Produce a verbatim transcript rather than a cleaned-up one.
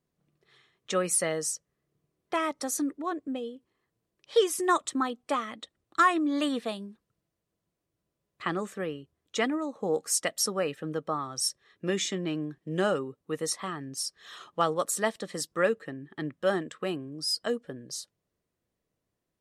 Joy says, Dad doesn't want me. He's not my dad. I'm leaving. Panel three. General Hawk steps away from the bars, motioning no with his hands, while what's left of his broken and burnt wings opens.